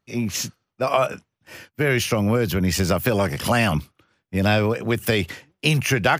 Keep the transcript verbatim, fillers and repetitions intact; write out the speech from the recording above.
he's uh, very strong words when he says, I feel like a clown, you know, with the introduction.